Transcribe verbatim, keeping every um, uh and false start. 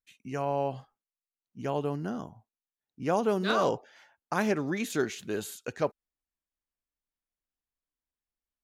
y'all, y'all don't know. Y'all don't no. know. I had researched this a couple